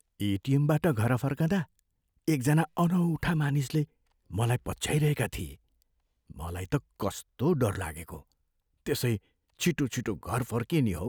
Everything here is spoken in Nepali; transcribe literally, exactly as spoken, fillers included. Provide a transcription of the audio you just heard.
एटिएमबाट घर फर्कँदा एकजना अनौठा मानिसले मलाई पछ्याइरहेका थिए। मलाई त कस्तो डर लागेको। त्यसै छिटो छिटो घर फर्किए नि हौ।